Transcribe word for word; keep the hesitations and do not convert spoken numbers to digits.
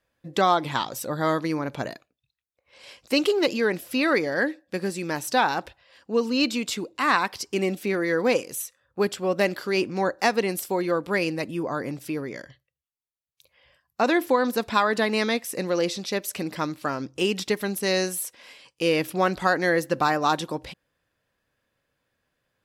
doghouse, or however you want to put it. Thinking that you're inferior because you messed up will lead you to act in inferior ways, which will then create more evidence for your brain that you are inferior. Other forms of power dynamics in relationships can come from age differences. If one partner is the biological parent,